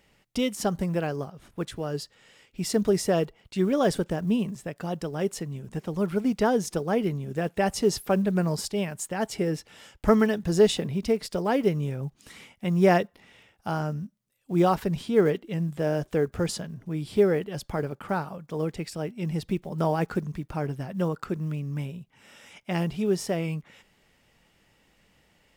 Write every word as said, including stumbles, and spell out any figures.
did something that I love, which was he simply said, do you realize what that means? That God delights in you, that the Lord really does delight in you, that that's his fundamental stance. That's his permanent position. He takes delight in you. And yet um, we often hear it in the third person. We hear it as part of a crowd. The Lord takes delight in his people. No, I couldn't be part of that. No, it couldn't mean me. And he was saying,